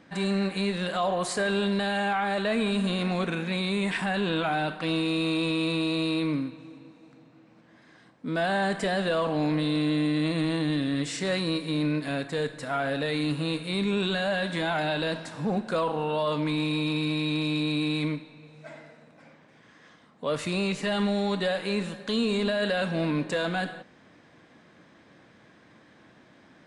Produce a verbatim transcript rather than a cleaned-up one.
إذ أرسلنا عليهم الريح العقيم ما تذر من شيء أتت عليه إلا جعلته كالرميم وفي ثمود إذ قيل لهم تمتعوا